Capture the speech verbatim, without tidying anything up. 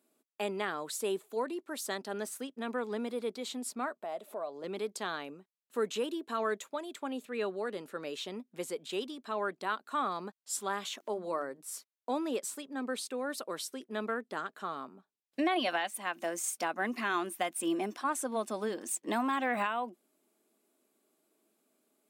And now save forty percent on the Sleep Number limited edition smart bed for a limited time. For J D Power twenty twenty-three award information, visit j d power dot com slash awards. Only at Sleep Number stores or sleep number dot com. Many of us have those stubborn pounds that seem impossible to lose, no matter how